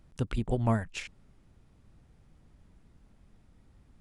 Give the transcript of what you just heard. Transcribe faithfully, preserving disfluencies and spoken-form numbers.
The People March.